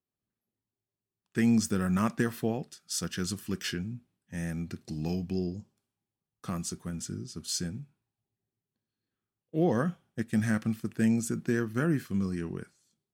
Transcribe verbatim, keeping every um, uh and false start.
things that are not their fault, such as affliction and the global consequences of sin. Or it can happen for things that they're very familiar with,